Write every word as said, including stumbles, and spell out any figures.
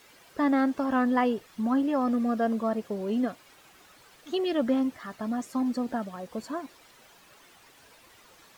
स्थानान्तरणलाई मैले अनुमोदन गरेको होइन। के मेरो ब्याङ्क खातामा सम्झौता भएको छ?